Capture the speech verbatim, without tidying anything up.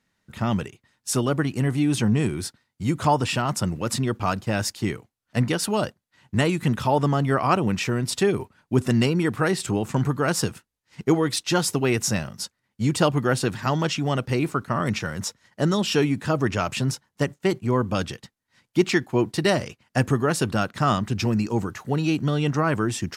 Comedy, celebrity interviews, or news, you call the shots on what's in your podcast queue. And guess what? Now you can call them on your auto insurance too, with the Name Your Price tool from Progressive. It works just the way it sounds. You tell Progressive how much you want to pay for car insurance, and they'll show you coverage options that fit your budget. Get your quote today at Progressive dot com to join the over twenty-eight million drivers who